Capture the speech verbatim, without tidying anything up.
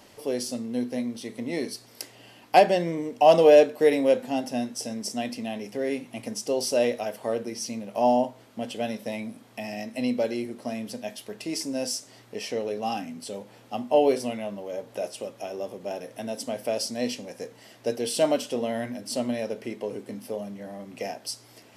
Hopefully some new things you can use. I've been on the web creating web content since nineteen ninety-three and can still say I've hardly seen it all, much of anything, and anybody who claims an expertise in this is surely lying. So I'm always learning on the web. That's what I love about it, and that's my fascination with it, that there's so much to learn and so many other people who can fill in your own gaps.